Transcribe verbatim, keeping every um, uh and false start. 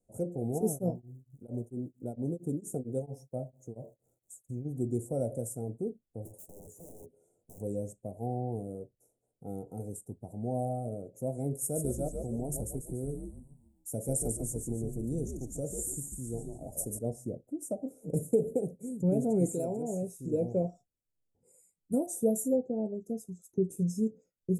Après, pour moi, c'est ça. La, monotonie, la monotonie, ça me dérange pas, tu vois. C'est juste de des fois la casser un peu. Un voyage par an, euh, un, un resto par mois. Euh, tu vois, rien que ça, ça déjà, déjà, pour moi, ça fait que ça casse un peu cette monotonie et je trouve ça suffisant. Alors, c'est bien s'il y a plus, ça. Ouais, non, mais clairement, ouais, je suis d'accord. Non, je suis assez d'accord avec toi sur tout ce que tu dis.